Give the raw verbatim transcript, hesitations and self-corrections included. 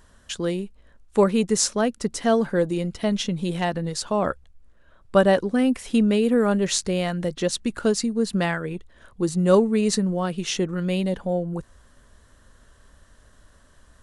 for he disliked to tell her the intention he had in his heart. But at length he made her understand that just because he was married was no reason why he should remain at home with